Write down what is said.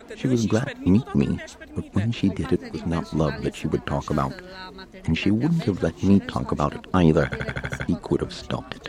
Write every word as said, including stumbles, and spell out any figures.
She was glad to meet me, but when she did, it was not love that she would talk about, and she wouldn't have let me talk about it either. He could have stopped it.